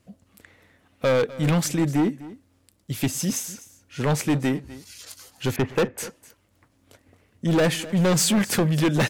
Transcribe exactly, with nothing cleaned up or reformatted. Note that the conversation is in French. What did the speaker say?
Euh, il lance les dés, il fait six, je lance les dés, je fais sept. Il lâche une insulte au milieu de la